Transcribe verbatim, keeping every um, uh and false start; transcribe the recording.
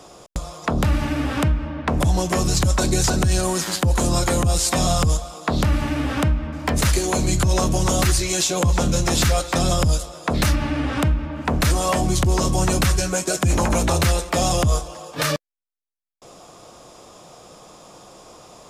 All my brothers got that gas and they always been smoking like a Rasta. Fuck it with me, call up on the Uzi and show up and then they shot down. And my homies pull up on your back and make that thing go grata-ta-ta.